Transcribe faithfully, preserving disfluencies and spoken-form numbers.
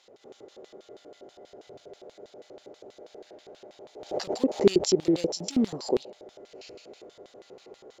какой ты идти блядь иди нахуй